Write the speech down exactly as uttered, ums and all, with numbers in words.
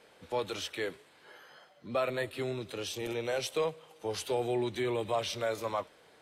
podrške, bar neke unutrašnje ili nešto, pošto ovo ludilo baš ne znam ako...